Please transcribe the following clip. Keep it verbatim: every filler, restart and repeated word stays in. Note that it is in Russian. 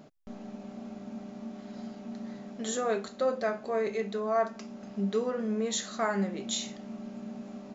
джой кто такой эдуард дурмишханович